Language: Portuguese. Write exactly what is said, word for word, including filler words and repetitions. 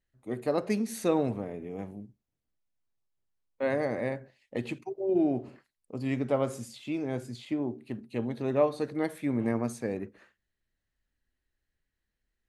aquela tensão, velho. É, é, é tipo. o- Outro dia que eu tava assistindo, eu assisti o que, que é muito legal, só que não é filme, né? É uma série.